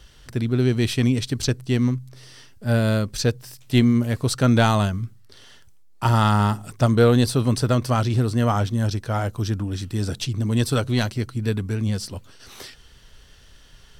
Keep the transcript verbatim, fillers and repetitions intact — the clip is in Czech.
které byly vyvěšený ještě před tím, eh, před tím jako skandálem. A tam bylo něco, on se tam tváří hrozně vážně a říká, jako, že důležité je začít, nebo něco takový, nějaký takový debilní heslo.